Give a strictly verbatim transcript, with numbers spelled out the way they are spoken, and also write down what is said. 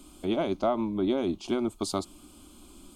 Я и там, я и членов пососал.